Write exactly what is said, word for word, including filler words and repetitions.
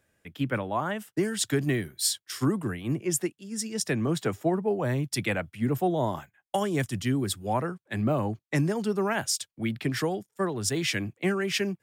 To keep it alive, there's good news. TruGreen is the easiest and most affordable way to get a beautiful lawn. All you have to do is water and mow, and they'll do the rest. Weed control, fertilization, aeration,